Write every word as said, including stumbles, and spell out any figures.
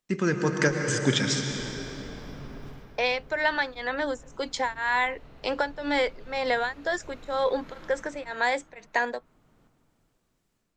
¿Qué tipo de podcast escuchas? Eh, por la mañana me gusta escuchar, en cuanto me, me levanto, escucho un podcast que se llama Despertando.